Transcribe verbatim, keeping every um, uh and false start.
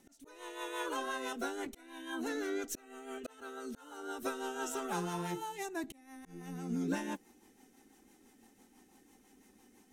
I am the gal who turned out our lovers awry. I am the gal who left